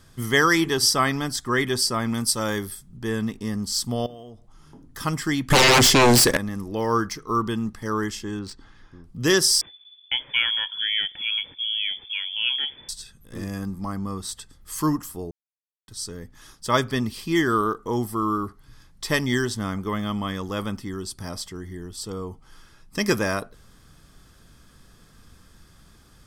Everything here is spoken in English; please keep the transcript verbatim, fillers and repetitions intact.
Varied assignments, great assignments. I've been in small country parishes and in large urban parishes. This and my most fruitful, to say. So I've been here over ten years now. I'm going on my eleventh year as pastor here. So think of that.